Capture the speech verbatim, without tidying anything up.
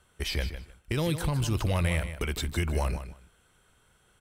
It only comes with one amp, but it's a good one.